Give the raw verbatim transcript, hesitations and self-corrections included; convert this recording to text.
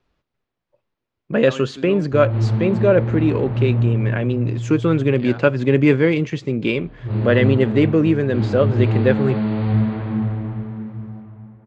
But yeah, so Spain's got Spain's got a pretty okay game. I mean, Switzerland's going to be yeah. tough. It's going to be a very interesting game. But I mean, if they believe in themselves, they can definitely